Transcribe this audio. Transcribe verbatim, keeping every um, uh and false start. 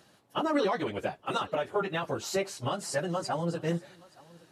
I'm not really arguing with that. I'm not, but I've heard it now for six months, seven months. How long has it been?